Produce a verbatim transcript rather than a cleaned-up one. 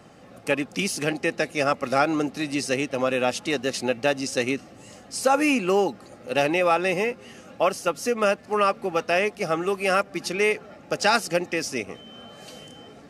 करीब तीस घंटे तक यहाँ प्रधानमंत्री जी सहित हमारे राष्ट्रीय अध्यक्ष नड्डा जी सहित सभी लोग रहने वाले हैं। और सबसे महत्वपूर्ण आपको बताएं कि हम लोग यहाँ पिछले पचास घंटे से हैं।